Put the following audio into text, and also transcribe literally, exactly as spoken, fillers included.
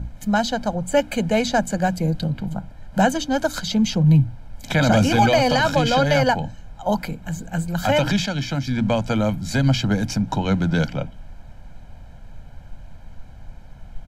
מה שאתה רוצה כדי שההצגה תהיה יותר טובה. ואז יש שני תרחישים שונים. כן, אבל זה לא התרחיש שהיה פה. אוקיי, אז, אז לכן... התרחיש הראשון שדיברת עליו, זה מה שבעצם קורה בדרך כלל.